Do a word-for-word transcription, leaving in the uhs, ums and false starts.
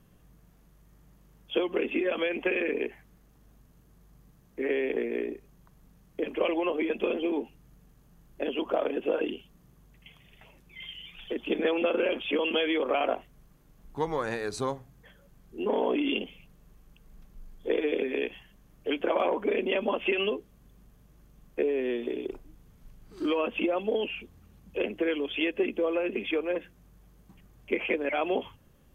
sorpresivamente eh, entró algunos vientos en su en su cabeza y eh, tiene una reacción medio rara. ¿Cómo es eso? No, y eh, el trabajo que veníamos haciendo eh, lo hacíamos entre los siete y todas las decisiones que generamos